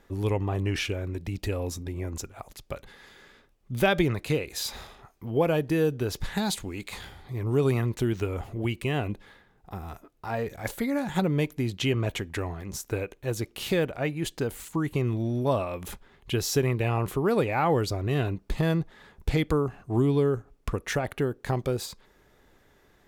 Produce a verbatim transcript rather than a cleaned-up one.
little minutia and the details and the ins and outs. But that being the case, what I did this past week and really in through the weekend, uh, I, I figured out how to make these geometric drawings that as a kid, I used to freaking love just sitting down for really hours on end, pen, paper, ruler, protractor, compass.